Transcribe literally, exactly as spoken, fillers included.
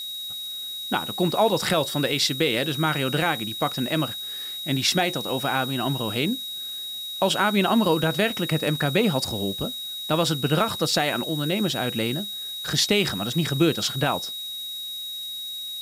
Nou, er komt al dat geld van de E C B. Hè? Dus Mario Draghi die pakt een emmer en die smijt dat over A B N AMRO heen. Als A B N AMRO daadwerkelijk het M K B had geholpen, dan was het bedrag dat zij aan ondernemers uitlenen gestegen. Maar dat is niet gebeurd, dat is gedaald.